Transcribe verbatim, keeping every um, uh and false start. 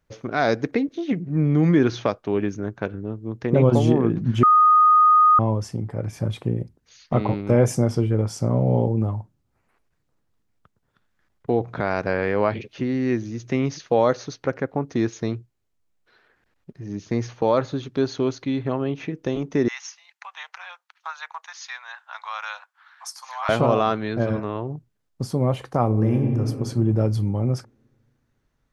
Ah, depende de inúmeros fatores, né, cara? Não, não tem Não, nem mas como. de, de mal, assim, cara, você acha que Sim. acontece nessa geração ou não? Pô, cara, eu acho que existem esforços para que aconteça, hein? Existem esforços de pessoas que realmente têm interesse e poder para fazer acontecer, né? Agora, Mas tu se não vai rolar acha, mesmo ou é, não. mas tu não acha que tá além das possibilidades humanas?